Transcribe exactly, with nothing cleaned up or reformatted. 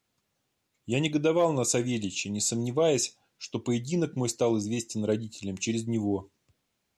Я негодовал на Савельича, не сомневаясь, что поединок мой стал известен родителям через него.